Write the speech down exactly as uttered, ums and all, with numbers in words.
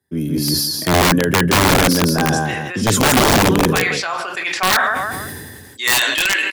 and they're, they're doing this and that. You just want to do it by yourself with the guitar? Yeah, I'm doing it